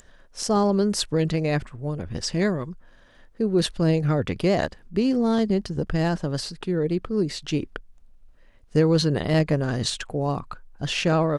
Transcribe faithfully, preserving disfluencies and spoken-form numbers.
Solomon, sprinting after one of his harem, who was playing hard to get, beelined into the path of a security police jeep. There was an agonized squawk, a shower